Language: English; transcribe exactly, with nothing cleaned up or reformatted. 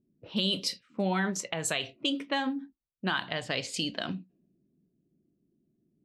paint forms as I think them, not as I see them.